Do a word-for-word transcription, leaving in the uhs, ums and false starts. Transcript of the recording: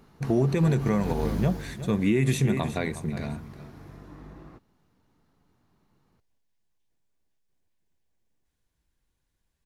보호 때문에 그러는 거거든요. 좀 이해해 주시면 감사하겠습니다.